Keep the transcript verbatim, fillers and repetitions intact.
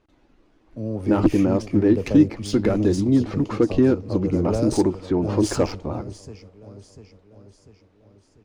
Nach dem Ersten Weltkrieg begann der Linienflugverkehr sowie die Massenproduktion von Kraftwagen.